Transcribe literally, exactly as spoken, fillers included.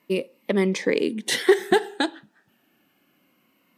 am intrigued.